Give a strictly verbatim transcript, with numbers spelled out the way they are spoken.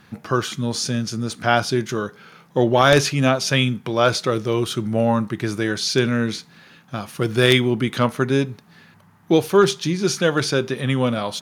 personal sins in this passage, or or why is he not saying, blessed are those who mourn because they are sinners, uh, for they will be comforted? Well, first, Jesus never said to anyone else,